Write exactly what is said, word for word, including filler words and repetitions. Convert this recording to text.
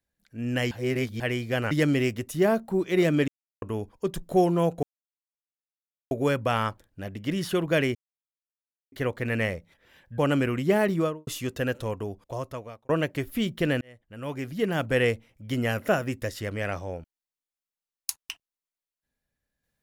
na harĩ igana rĩa mĩrĩngĩti yaku ĩrĩa mĩrĩndũ ũtukũ no kũgwemba na digrii cia ũrugarĩ kĩro kĩnene. Bona mĩrũri ya riũa rũciũ tene tondũ kwahota gũgakorwo na kĩbii kĩnene na no gĩthiĩ na mbere nginya thaa thita cia mĩaraho.